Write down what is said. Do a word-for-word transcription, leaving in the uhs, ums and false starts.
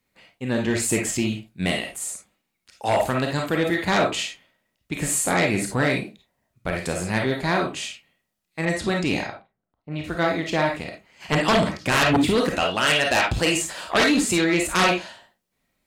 in under sixty minutes. All from the comfort of your couch. Because society is great, but it doesn't have your couch. And it's windy out. And you forgot your jacket. And oh my God, would you look at the line at that place? Are you serious? I...